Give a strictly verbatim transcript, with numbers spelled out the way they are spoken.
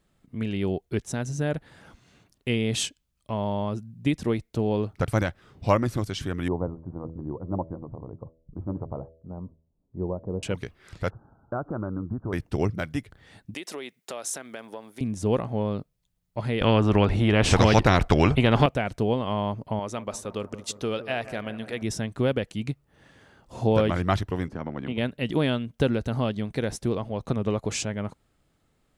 millió ötszázezer, és a Detroittól... Tehát várjál, harmincnyolc egész öt millió versus tizenöt millió, ez nem a kilencven százaléka, és nem is a fele. Nem, jóval kevesebb. Oké, okay. Tehát el kell mennünk Detroittól, meddig? Detroittal szemben van Windsor, ahol a hely azról híres, tehát hogy... a határtól? Igen, a határtól, a, az Ambassador Bridge-től el kell mennünk egészen Quebecig, hogy... Tehát már egy másik provinciában vagyunk. Igen, egy olyan területen haladjunk keresztül, ahol Kanada lakosságának